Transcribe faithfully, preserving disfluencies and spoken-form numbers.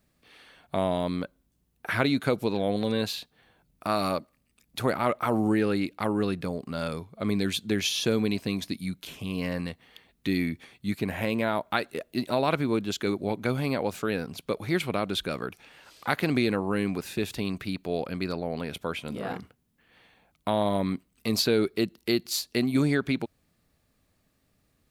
Um, how do you cope with loneliness? Uh, Tori, I, I really, I really don't know. I mean, there's there's so many things that you can do. You can hang out. I a lot of people would just go, well, go hang out with friends. But here's what I've discovered: I can be in a room with fifteen people and be the loneliest person in the yeah. room. Um, and so it it's and you hear people